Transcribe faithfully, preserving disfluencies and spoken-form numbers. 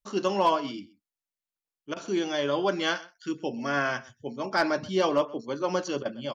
คือต้องรออีกแล้วคือยังไงแล้ววันเนี้ยคือผมมาผมต้องการมาเที่ยวแล้วผมก็ต้องมาเจอแบบนี้หรอ